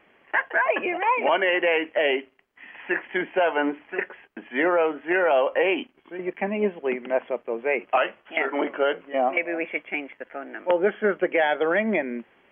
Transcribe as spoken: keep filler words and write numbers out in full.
That's right, you're right. one eight eight eight, six two seven, six zero zero eight. So you can easily mess up those eights. I yeah. certainly could. Yeah. Maybe we should change the phone number. Well, this is The Gathering, and